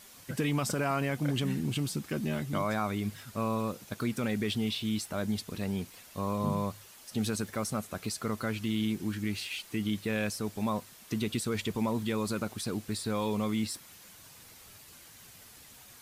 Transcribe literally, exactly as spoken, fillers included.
kterýma se reálně jako můžeme můžem setkat nějak. No, já vím. O, takový to nejběžnější stavební spoření. O, hmm. S tím se setkal snad taky skoro každý, už když ty dítě jsou pomal, ty děti jsou ještě pomalu v děloze, tak už se upisujou nový